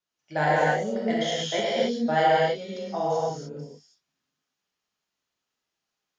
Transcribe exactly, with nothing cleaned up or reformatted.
Leistung entsprechend weitgehend ausgelöst.